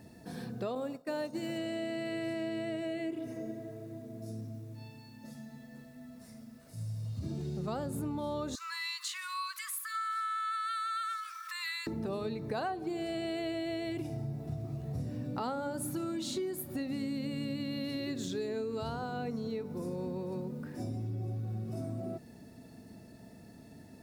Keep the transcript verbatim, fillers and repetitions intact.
Только верь, возможны чудеса, ты только верь, осуществит желание Бог.